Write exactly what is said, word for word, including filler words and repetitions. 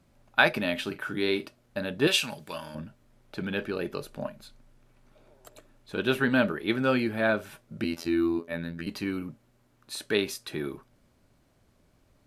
I can actually create an additional bone to manipulate those points. So just remember, even though you have B two and then B two space two,